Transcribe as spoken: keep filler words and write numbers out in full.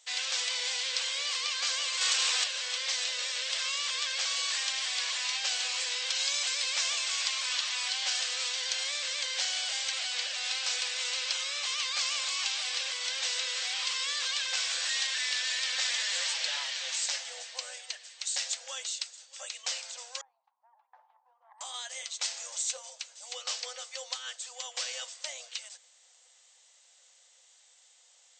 Playing lead to right, hard edge to your soul, and will I one of your mind to a way of thinking.